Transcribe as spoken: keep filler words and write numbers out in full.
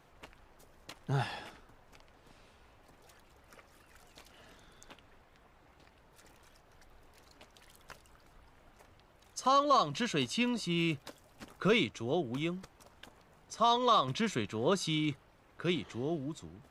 沧浪之水清兮，可以濯吾缨；沧浪之水浊兮，可以濯吾足。